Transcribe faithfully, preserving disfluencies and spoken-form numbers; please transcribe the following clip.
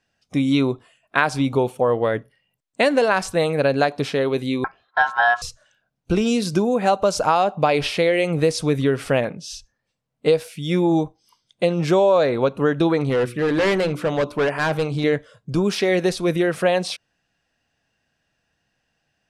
to you as we go forward. And the last thing that I'd like to share with you is, please do help us out by sharing this with your friends. If you enjoy what we're doing here, if you're learning from what we're having here, do share this with your friends.